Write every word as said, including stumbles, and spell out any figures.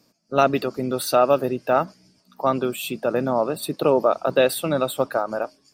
L'abito che indossava, Verità, quando è uscita alle nove, si trova adesso nella sua camera.